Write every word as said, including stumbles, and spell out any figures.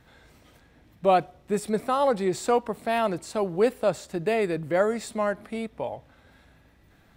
But this mythology is so profound, it's so with us today that very smart people